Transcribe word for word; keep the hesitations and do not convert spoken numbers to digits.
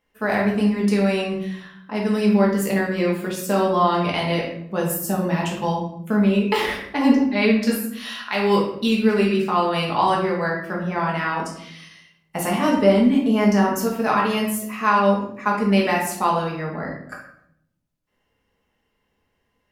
for everything you're doing. I've been looking forward to this interview for so long, and it was so magical for me. And I just, I will eagerly be following all of your work from here on out, as I have been. And um, so for the audience, how, how can they best follow your work?